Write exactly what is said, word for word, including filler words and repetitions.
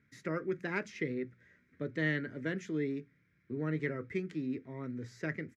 start with that shape, but then eventually we want to get our pinky on the second